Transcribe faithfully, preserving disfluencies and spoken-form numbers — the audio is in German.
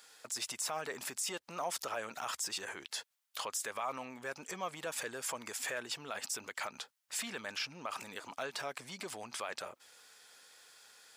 hat sich die Zahl der Infizierten auf dreiundachtzig erhöht. Trotz der Warnung werden immer wieder Fälle von gefährlichem Leichtsinn bekannt. Viele Menschen machen in ihrem Alltag wie gewohnt weiter.